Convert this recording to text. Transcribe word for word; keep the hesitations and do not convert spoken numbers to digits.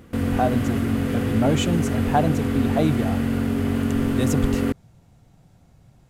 patterns of, of emotions and patterns of behavior, there's a